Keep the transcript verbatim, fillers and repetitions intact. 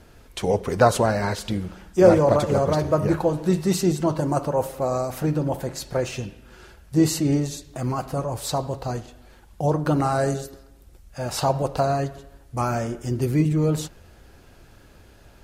to operate. That's why I asked you. Yeah, you're right, you're right. But yeah. because this, this is not a matter of uh, freedom of expression. This is a matter of sabotage, organized uh, sabotage by individuals.